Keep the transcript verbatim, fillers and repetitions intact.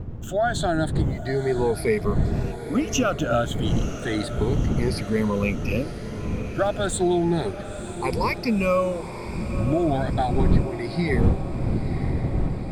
Before I sign off, can you do me a little favor? Reach out to us via Facebook, Instagram, or LinkedIn. Drop us a little note. I'd like to know more about what you want to hear